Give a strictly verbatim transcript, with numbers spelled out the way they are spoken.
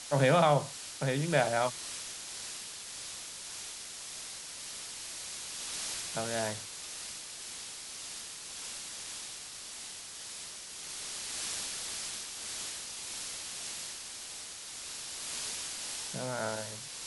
Ông hiểu không? Ông hiểu vấn đề không? Ok. Đúng rồi.